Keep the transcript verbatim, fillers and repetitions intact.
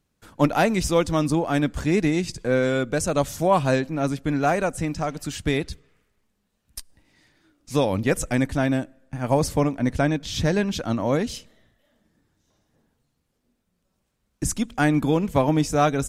Und eigentlich sollte man so eine Predigt äh, besser davor halten. Also ich bin leider zehn Tage zu spät. So, und jetzt eine kleine Herausforderung, eine kleine Challenge an euch. Es gibt einen Grund, warum ich sage, dass